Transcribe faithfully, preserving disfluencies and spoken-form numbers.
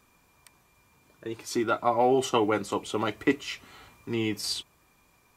And you can see that also went up, so my pitch needs